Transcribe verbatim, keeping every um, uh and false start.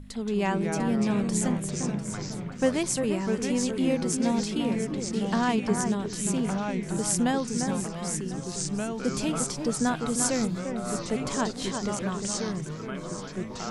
To reality and not senses. For this reality the ear does not hear, the eye does not see, the smell does not perceive, the taste does not discern, the touch does not discern.